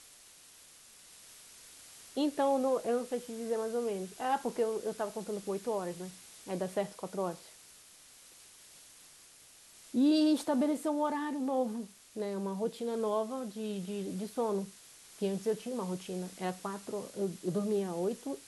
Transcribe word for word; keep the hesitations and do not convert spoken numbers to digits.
Então, no- eu não sei te dizer mais ou menos. Ah, porque eu, eu tava contando com oito horas, né? Aí dá certo quatro horas. E estabelecer um horário novo, né? Uma rotina nova de, de, de sono. Que antes eu tinha uma rotina. Era quatro, eu, eu dormia oito